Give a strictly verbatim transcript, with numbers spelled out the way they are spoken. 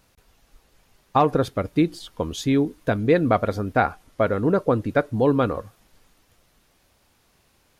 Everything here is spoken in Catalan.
Altres partits, com CiU, també en va presentar, però en una quantitat molt menor.